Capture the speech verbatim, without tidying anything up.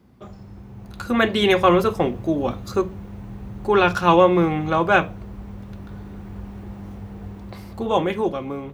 คือมันดีในความรู้สึกของกูอ่ะคือกูรักเขาอะมึงแล้วแบบกูบอกไม่ถูกอะมึง